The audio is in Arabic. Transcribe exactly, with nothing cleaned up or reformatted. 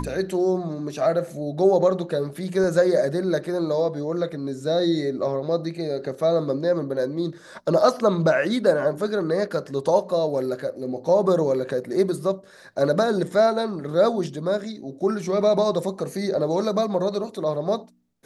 بتاعتهم ومش عارف. وجوه برضو كان في كده زي ادله كده اللي هو بيقول لك ان ازاي الاهرامات دي ك- كانت فعلا مبنيه من بني ادمين. انا اصلا بعيدا عن فكره ان هي كانت لطاقه ولا كانت لمقابر ولا كانت لايه بالظبط. انا بقى اللي فعلا راوش دماغي وكل شويه بقى بقعد افكر فيه، انا بقول لك بقى المره دي رحت الاهرامات